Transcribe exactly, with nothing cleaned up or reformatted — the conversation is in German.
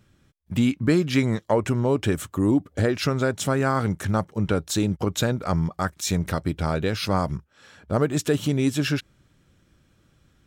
Die Beijing Automotive Group hält schon seit zwei Jahren knapp unter zehn Prozent am Aktienkapital der Schwaben. Damit ist der chinesische